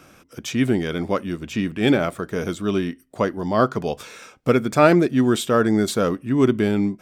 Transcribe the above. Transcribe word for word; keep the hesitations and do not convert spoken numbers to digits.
achieving it, and what you've achieved in Africa is really quite remarkable. But at the time that you were starting this out, you would have been